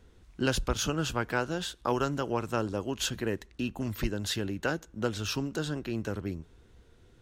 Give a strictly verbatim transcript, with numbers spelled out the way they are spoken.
Les persones becades hauran de guardar el degut secret i confidencialitat dels assumptes en què intervinc.